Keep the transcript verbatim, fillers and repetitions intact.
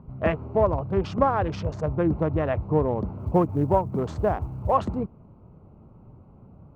egy falat, és már is eszedbe jut a gyerekkorod, hogy mi van közte. Azt